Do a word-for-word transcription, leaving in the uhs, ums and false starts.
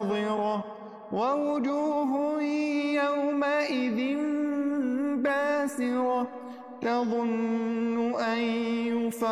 ناظرة ووجوه يومئذ باسرة تظن أن يفعل